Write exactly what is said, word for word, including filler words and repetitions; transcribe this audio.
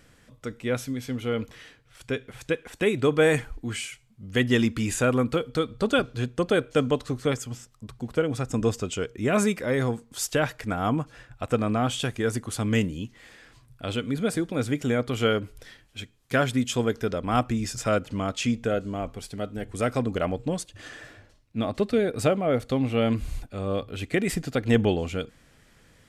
Tak ja si myslím, že v, te, v, te, v tej dobe už vedeli písať, len to, to, toto, je, toto je ten bod, ku, chcem, ku ktorému sa chcem dostať, že jazyk a jeho vzťah k nám a teda náš vzťah k jazyku sa mení a že my sme si úplne zvykli na to, že, že každý človek teda má písať, má čítať, má proste mať nejakú základnú gramotnosť. No a toto je zaujímavé v tom, že, uh, že kedy si to tak nebolo, že